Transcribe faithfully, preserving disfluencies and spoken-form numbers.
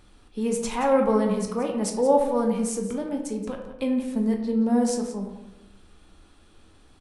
He is terrible in his greatness, awful in his sublimity, but infinitely merciful.